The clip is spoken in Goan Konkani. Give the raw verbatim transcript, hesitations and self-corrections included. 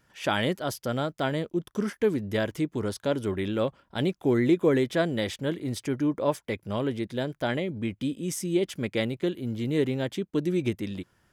शाळेंत आसतना ताणें उत्कृश्ट विद्यार्थी पुरस्कार जोडिल्लो आनी कोळ्ळिकोळेच्या नॅशनल इन्स्टिट्यूट ऑफ टॅक्नॉलॉजींतल्यान ताणें बी T E C H mechanical इंजिनियरिंगाची पदवी घेतिल्ली.